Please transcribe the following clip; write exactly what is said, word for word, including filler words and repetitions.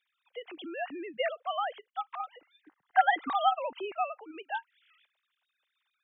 Tietenkin myöhemmin vielä palaisit takaisin. Tällä et ole pihalla kuin mitä.